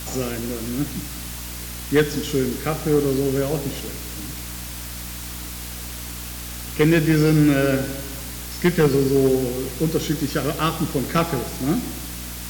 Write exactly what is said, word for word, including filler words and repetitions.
sein dann. Ne? Jetzt einen schönen Kaffee oder so wäre auch nicht schlecht. Ne? Kennt ihr diesen, äh, es gibt ja so, so unterschiedliche Arten von Kaffees, ne?